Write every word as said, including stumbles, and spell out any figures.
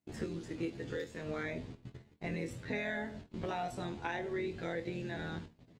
two to get the dress in white. And it's Pear Blossom Ivory Gardenia